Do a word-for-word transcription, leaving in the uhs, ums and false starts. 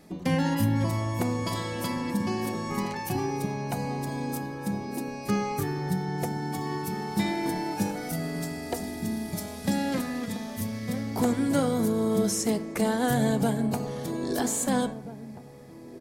Cuando se acaban las